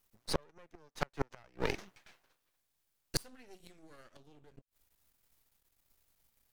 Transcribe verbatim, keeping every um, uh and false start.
So it might be a little tough to evaluate. Somebody that you were a little bit more